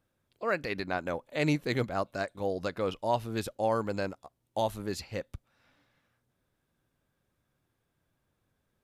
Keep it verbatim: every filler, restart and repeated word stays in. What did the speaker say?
Llorente did not know anything about that goal that goes off of his arm and then off of his hip.